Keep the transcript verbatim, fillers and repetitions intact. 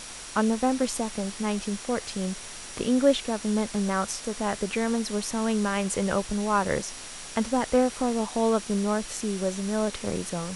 On November second, nineteen fourteen, the English government announced that the Germans were sowing mines in open waters, and that therefore the whole of the North Sea was a military zone.